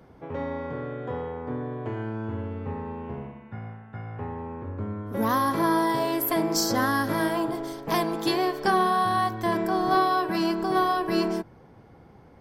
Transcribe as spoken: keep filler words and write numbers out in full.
Rise and shine and give God the glory, glory.